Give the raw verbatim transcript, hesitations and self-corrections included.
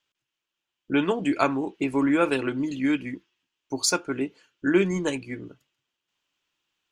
Le nom du hameau évolua vers le milieu du pour s'appeler Leuninagum.